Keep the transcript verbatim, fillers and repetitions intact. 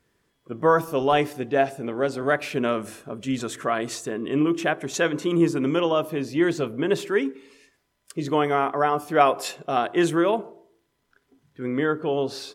the birth, the life, the death, and the resurrection of, of Jesus Christ. And in Luke chapter seventeen, he's in the middle of his years of ministry. He's going around throughout uh, Israel, doing miracles,